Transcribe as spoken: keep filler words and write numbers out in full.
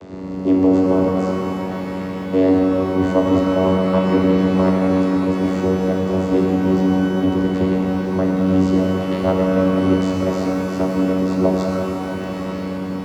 In both models, and we focused on upgrading minor because we feel that translating music into the game might be easier rather than expressing something that is lost.